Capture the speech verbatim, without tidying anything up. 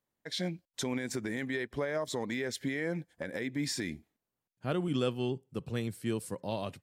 Action. Tune into the N B A playoffs on E S P N and A B C. How do we level the playing field for all